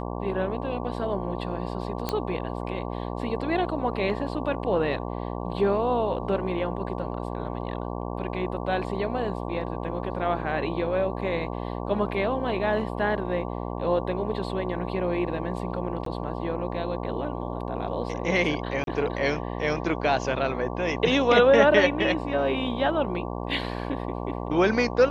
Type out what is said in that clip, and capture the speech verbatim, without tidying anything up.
Y realmente me ha pasado mucho eso. Si tú supieras que si yo tuviera como que ese superpoder, yo dormiría un poquito más en la mañana. Porque total, si yo me despierto y tengo que trabajar y yo veo que como que, oh my god, es tarde, o tengo mucho sueño, no quiero ir, deme en cinco minutos más, yo lo que hago es que duermo hasta las doce. Ey, es, un tru- es, un, es un trucazo realmente. Y vuelvo a reinicio y ya dormí. Duerme todo